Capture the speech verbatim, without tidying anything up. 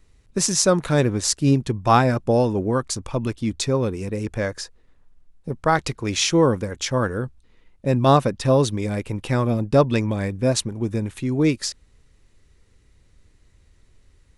This is some kind of a scheme to buy up all the works of public utility at Apex. They're practically sure of their charter, and Moffat tells me I can count on doubling my investment within a few weeks.